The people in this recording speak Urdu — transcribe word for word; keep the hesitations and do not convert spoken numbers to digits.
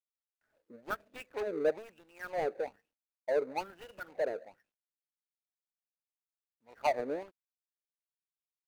جب بھی کوئی نبی دنیا میں آتے ہیں اور منذر بن کر آتے ہیں، میخا امین